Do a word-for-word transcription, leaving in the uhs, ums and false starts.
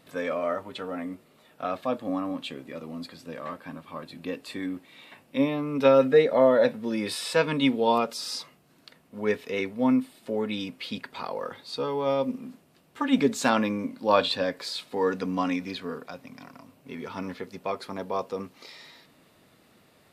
they are, which are running uh, five point one. I won't show you the other ones because they are kind of hard to get to. And uh, they are, I believe, seventy watts with a one forty peak power. So, um, pretty good sounding Logitechs for the money. These were, I think, I don't know, maybe a hundred fifty bucks when I bought them.